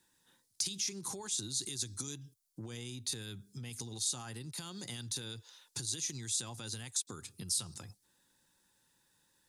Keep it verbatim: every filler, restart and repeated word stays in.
Teaching courses is a good way to make a little side income and to position yourself as an expert in something.